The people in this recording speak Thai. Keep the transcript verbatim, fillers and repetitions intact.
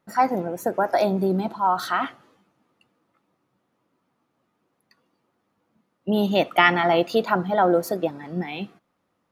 ใครถึงรู้สึกว่าตัวเองดีไม่พอคะมีเหตุการณ์อะไรที่ทำให้เรารู้สึกอย่างนั้นไหม